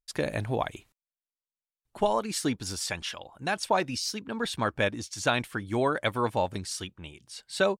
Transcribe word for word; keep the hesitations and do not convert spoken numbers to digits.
Alaska and Hawaii. Quality sleep is essential, and that's why the Sleep Number Smart Bed is designed for your ever-evolving sleep needs. So